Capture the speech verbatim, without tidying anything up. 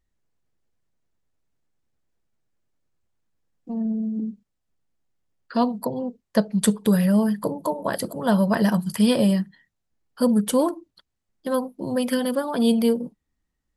Ừm, không, cũng tầm chục tuổi thôi, cũng cũng gọi cũng là gọi là ở một thế hệ hơn một chút, nhưng mà bình thường này vẫn gọi nhìn thì